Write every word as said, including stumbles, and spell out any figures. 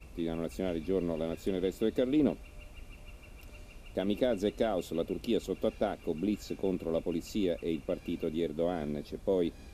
Piano nazionale, giorno la nazione, il resto del Carlino. Kamikaze e caos, la Turchia sotto attacco, blitz contro la polizia e il partito di Erdogan. C'è poi